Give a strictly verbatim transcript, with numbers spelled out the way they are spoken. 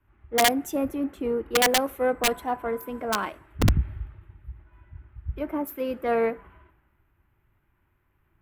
Then change into yellow for both traversing line. You can see the